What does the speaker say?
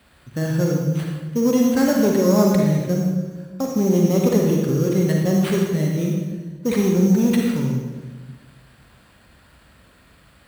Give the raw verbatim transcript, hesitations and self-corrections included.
The hope would envelop the organism, not merely negatively good in a sense of value, but even beautiful.